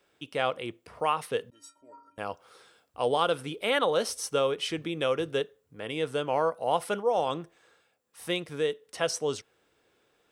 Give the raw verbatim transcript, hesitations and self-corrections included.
eke out a profit this quarter. Now, a lot of the analysts, though it should be noted that many of them are often wrong, think that Tesla's